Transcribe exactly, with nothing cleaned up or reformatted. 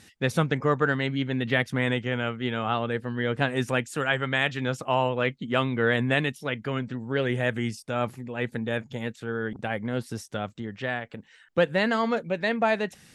there's something corporate, or maybe even the Jack's Mannequin of, you know, Holiday from Rio kind of is like sort of, I've imagined us all like younger, and then it's like going through really heavy stuff, life and death, cancer diagnosis stuff, Dear Jack, and but then almost, but then by the